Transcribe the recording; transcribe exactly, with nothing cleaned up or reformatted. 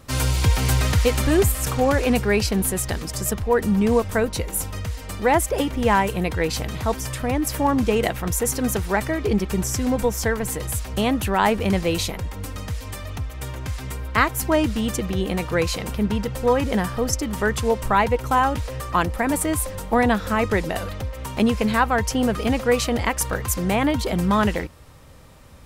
It boosts core integration systems to support new approaches. REST A P I integration helps transform data from systems of record into consumable services and drive innovation. Axway B two B integration can be deployed in a hosted virtual private cloud, on-premises, or in a hybrid mode, and you can have our team of integration experts manage and monitor